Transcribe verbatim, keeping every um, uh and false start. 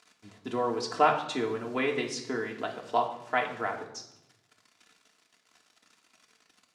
The door was clapped to, and away they scurried like a flock of frightened rabbits.